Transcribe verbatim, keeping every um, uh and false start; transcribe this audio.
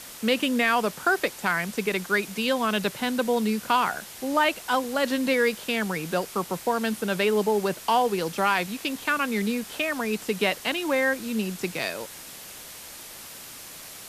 making now the perfect time to get a great deal on a dependable new car. Like a legendary Camry built for performance and available with all-wheel drive, you can count on your new Camry to get anywhere you need to go.